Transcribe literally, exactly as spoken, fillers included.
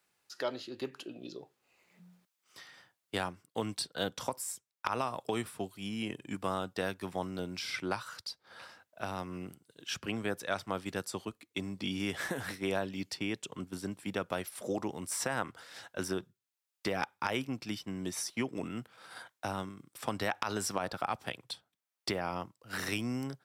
es gar nicht gibt, irgendwie so. Ja, und äh, trotz aller Euphorie über der gewonnenen Schlacht ähm, springen wir jetzt erstmal wieder zurück in die Realität und wir sind wieder bei Frodo und Sam. Also der eigentlichen Mission, ähm, von der alles weitere abhängt. Der Ring